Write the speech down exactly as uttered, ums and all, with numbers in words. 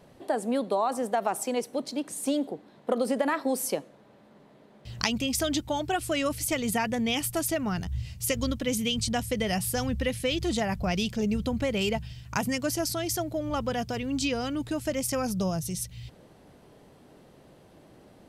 quinhentas mil doses da vacina Sputnik cinco, produzida na Rússia. A intenção de compra foi oficializada nesta semana. Segundo o presidente da federação e prefeito de Araquari, Clenilton Pereira, as negociações são com um laboratório indiano que ofereceu as doses.